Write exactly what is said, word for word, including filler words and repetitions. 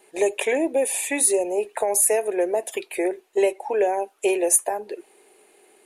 Le club fusionné conserve le matricule, les couleurs et le stade.